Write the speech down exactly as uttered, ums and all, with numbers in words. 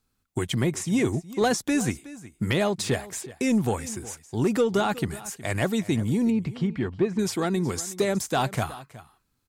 which makes you less busy. Mail checks, invoices, legal documents, and everything you need to keep your business running with Stamps dot com.